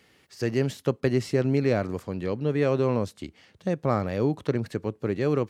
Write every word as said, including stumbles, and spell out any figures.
sedemstopäťdesiat miliárd vo fonde obnovy a odolnosti. To je plán é ú, ktorým chce podporiť európsky